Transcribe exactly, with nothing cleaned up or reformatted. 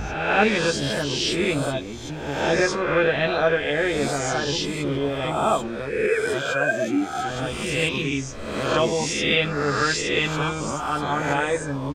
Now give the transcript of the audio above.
Not even just in terms of shooting, but I guess were there any other areas outside of shooting where you were like, oh, like making these double spin, reverse spin moves on, on guys and